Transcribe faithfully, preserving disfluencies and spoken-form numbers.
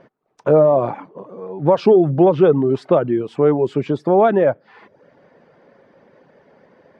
э, вошел в блаженную стадию своего существования.